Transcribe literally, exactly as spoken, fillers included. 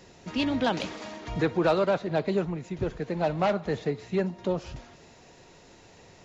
¿Tiene un plan B? Depuradoras en aquellos municipios que tengan más de seiscientos